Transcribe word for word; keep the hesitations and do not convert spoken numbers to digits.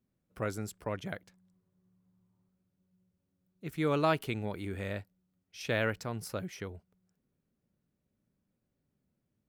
Presence Project. If you are liking what you hear, share it on social.